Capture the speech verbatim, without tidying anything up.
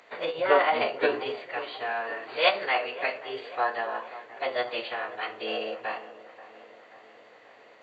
Yeah, I had group discussion. Then like we practice for the presentation on Monday, but